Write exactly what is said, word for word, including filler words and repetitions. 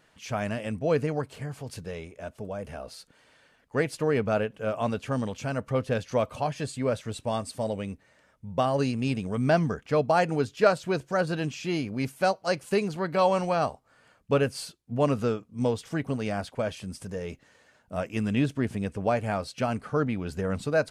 China. And boy, they were careful today at the White House. Great story about it uh, on the terminal. China protests draw cautious U S response following Bali meeting. Remember, Joe Biden was just with President Xi. We felt like things were going well. But it's one of the most frequently asked questions today uh, in the news briefing at the White House. John Kirby was there, and so that's